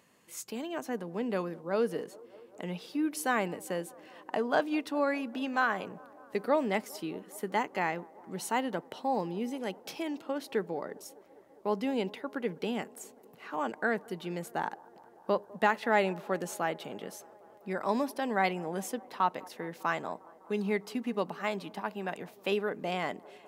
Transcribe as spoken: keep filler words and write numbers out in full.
standing outside the window with roses and a huge sign that says, "I love you, Tori, be mine." The girl next to you said that guy recited a poem using like ten poster boards while doing interpretive dance. How on earth did you miss that? Well, back to writing before the slide changes. You're almost done writing the list of topics for your final when you hear two people behind you talking about your favorite band